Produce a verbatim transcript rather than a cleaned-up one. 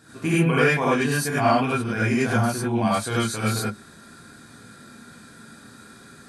तीन बड़े कॉलेजेस के नाम बस बताइए जहां से वो मास्टर्स कर सकते।